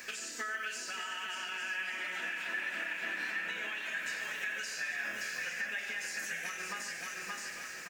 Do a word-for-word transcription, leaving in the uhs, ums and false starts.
The spermicide. The oil and the sand. And I guess everyone must, one must.